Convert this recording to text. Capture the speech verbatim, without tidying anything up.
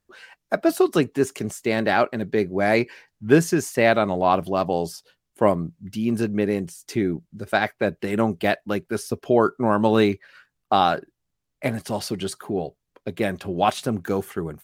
episodes like this can stand out in a big way. This is sad on a lot of levels, from Dean's admittance to the fact that they don't get like the support normally. Uh, and it's also just cool, again, to watch them go through and